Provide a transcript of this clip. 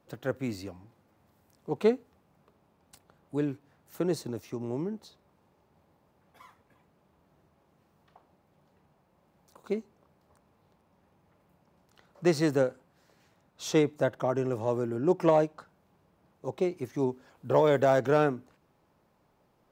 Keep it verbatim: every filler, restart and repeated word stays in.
the trapezium. Okay? We will finish in a few moments. Okay. This is the shape that cardinal of Howell will look like. Okay. If you draw a diagram